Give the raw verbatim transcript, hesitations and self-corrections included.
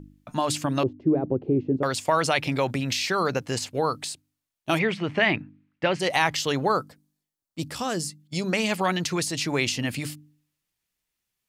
most from those two applications are, as far as I can go, being sure that this works. Now, here's the thing. Does it actually work? Because you may have run into a situation if you